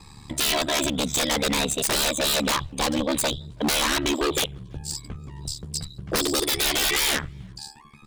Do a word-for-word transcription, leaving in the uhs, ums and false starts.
चाहिए हो तो ऐसे गिफ्ट चला देना ऐसे। सही है सही है, जा जा बिल्कुल सही। हाँ बिल्कुल सही, कुछ कुछ कर दिया गया ना।